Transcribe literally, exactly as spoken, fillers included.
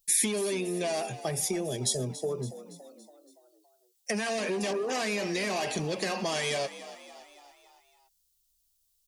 feeling, uh, my feelings are important. And now, now where I am now, I can look out my, uh,